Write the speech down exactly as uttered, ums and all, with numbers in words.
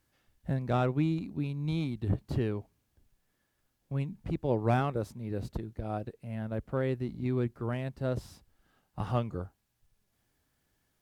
And God, we we need to. We people around us need us to, God. And I pray that you would grant us a hunger.